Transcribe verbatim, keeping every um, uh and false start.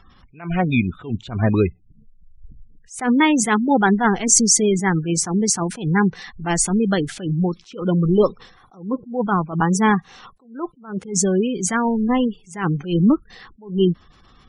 năm hai nghìn không trăm hai mươi. Sáng nay, giá mua bán vàng ét xê xê giảm về sáu mươi sáu phẩy năm và sáu mươi bảy phẩy một triệu đồng một lượng ở mức mua vào và bán ra. Cùng lúc vàng thế giới giao ngay giảm về mức một nghìn